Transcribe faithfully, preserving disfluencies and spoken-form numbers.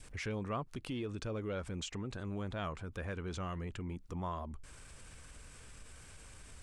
Michel dropped the key of the telegraph instrument and went out at the head of his army to meet the mob.